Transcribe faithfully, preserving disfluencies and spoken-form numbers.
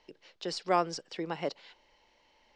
just runs through my head.